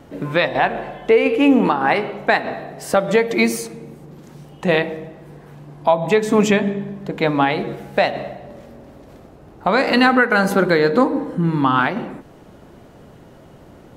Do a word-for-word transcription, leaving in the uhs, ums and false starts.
were taking my pen. Subject is they. Object શું છે તો કે my pen. હવે એને આપણે ટ્રાન્સફર કરીએ તો my